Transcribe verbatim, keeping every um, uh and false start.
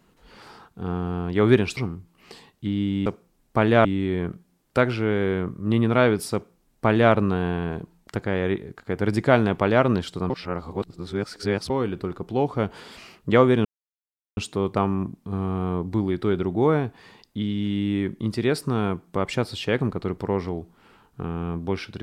Я уверен, что... И поля... И также мне не нравится полярная... такая какая-то радикальная полярность, что там сверху или только плохо. Я уверен, что там э, было и то, и другое. И интересно пообщаться с человеком, который прожил э, больше